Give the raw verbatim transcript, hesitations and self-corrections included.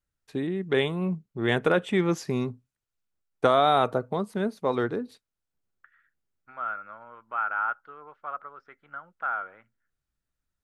Sim, bem, bem atrativo, assim. Tá, tá quantos mesmo o valor desse? Mano, no barato eu vou falar pra você que não tá, velho.